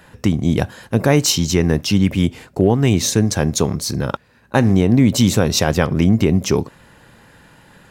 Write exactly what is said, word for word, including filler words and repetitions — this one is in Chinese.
定义啊。那该期间呢 G D P 国内生产总值呢按年率计算下降 零点九。